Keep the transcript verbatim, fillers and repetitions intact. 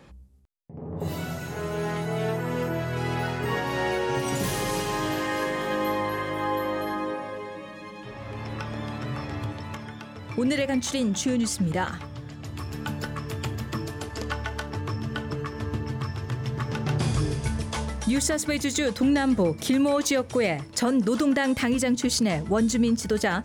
오늘의 간추린 주요 뉴스입니다. 뉴사우스웨일즈주 동남부 길모어 지역구의 전 노동당 당의장 출신의 원주민 지도자